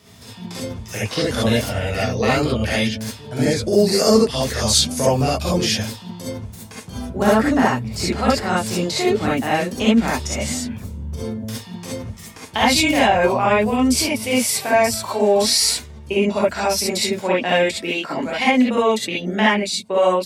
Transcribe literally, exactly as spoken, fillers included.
They click on it and they'll land on a page, and there's all the other podcasts from that publisher. Welcome back to Podcasting two point oh in Practice. As you know, I wanted this first course in Podcasting two point oh to be comprehensible, to be manageable,